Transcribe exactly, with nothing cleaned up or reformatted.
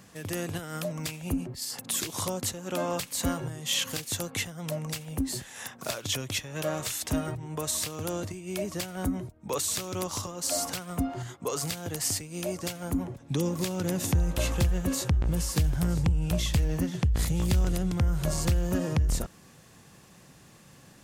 دلم نیست تو خاطراتم، عشق تو کم نیست. هر جا که رفتم با سارا دیدم، با سارا خواستم باز نرسیدم. دوباره فکرت مثل همیشه، خیال محضت